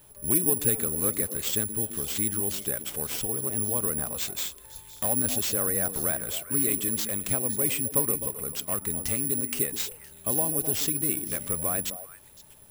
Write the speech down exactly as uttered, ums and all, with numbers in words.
We will take a look at the simple procedural steps for soil and water analysis. All necessary apparatus, reagents, and calibration photo booklets are contained in the kits, along with a C D that provides